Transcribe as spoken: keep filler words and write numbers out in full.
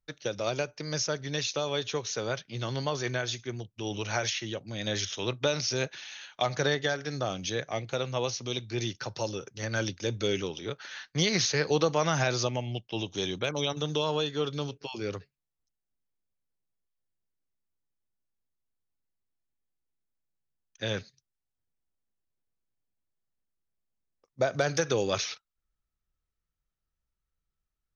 Hep geldi. Alaaddin mesela güneşli havayı çok sever. İnanılmaz enerjik ve mutlu olur. Her şeyi yapma enerjisi olur. Bense Ankara'ya geldin daha önce. Ankara'nın havası böyle gri, kapalı. Genellikle böyle oluyor. Niyeyse o da bana her zaman mutluluk veriyor. Ben uyandığımda o havayı gördüğümde mutlu oluyorum. Evet. Ben, bende de o var.